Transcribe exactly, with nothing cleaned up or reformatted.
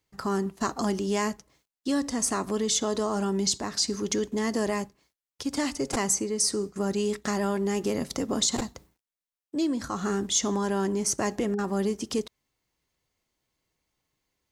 مکان، فعالیت یا تصور شاد و آرامش بخشی وجود ندارد که تحت تأثیر سوگواری قرار نگرفته باشد. نمیخواهم شما را نسبت به مواردی که